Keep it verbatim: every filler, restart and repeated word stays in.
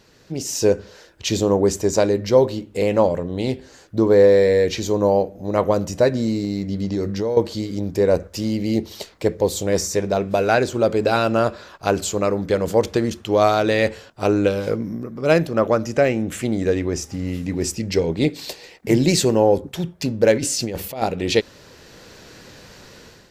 Ci sono queste sale giochi enormi dove ci sono una quantità di, di videogiochi interattivi che possono essere dal ballare sulla pedana al suonare un pianoforte virtuale, al, veramente una quantità infinita di questi, di questi giochi e lì sono tutti bravissimi a farli. Cioè,